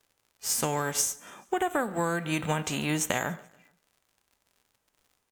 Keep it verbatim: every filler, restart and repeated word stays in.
source, whatever word you'd want to use there.